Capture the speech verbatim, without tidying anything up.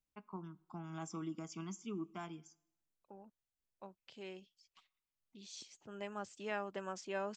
con, con las obligaciones tributarias. Oh, ok. Y son demasiados, demasiados.